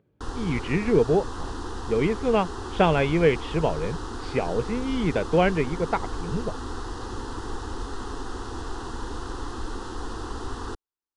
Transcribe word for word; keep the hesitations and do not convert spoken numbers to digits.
一直热播。有一次呢，上来一位持宝人，小心翼翼地端着一个大瓶子。